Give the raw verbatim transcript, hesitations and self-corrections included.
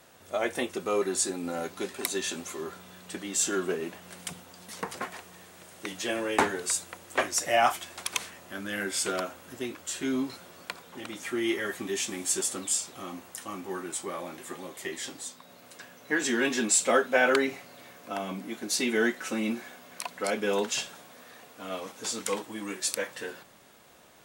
I think the boat is in uh, good position for to be surveyed. The generator is, is aft, and there's uh, I think two, maybe three air conditioning systems um, on board as well in different locations. Here's your engine start battery. Um, you can see very clean, dry bilge. Uh, this is a boat we would expect to